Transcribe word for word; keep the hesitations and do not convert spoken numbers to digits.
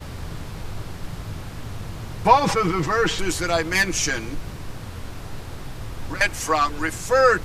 Both of the verses that I mentioned, read from, refer